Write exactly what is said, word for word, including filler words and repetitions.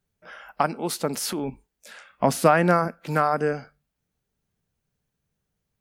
an Ostern zu. Aus seiner Gnade